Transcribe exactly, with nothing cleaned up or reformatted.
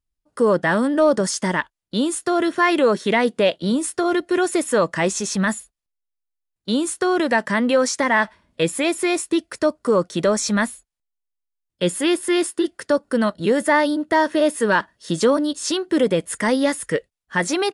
クをダウンロードしたら、インストールファイルを開いてインストールプロセスを開始します。インストールが完了したら、エスエスエス TikTok を起動します。エスエスエス TikTok のユーザーインターフェースは非常にシンプルで使いやすく、初め